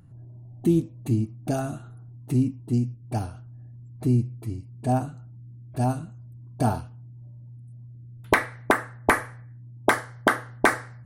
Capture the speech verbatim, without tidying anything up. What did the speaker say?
Ti-ti-ta, ti-ti-ta, ti-ti-ta, ta, ta.